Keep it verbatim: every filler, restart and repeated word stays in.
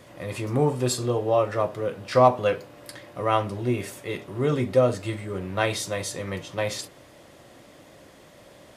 And if you move this little water droplet, droplet around the leaf, it really does give you a nice, nice image, nice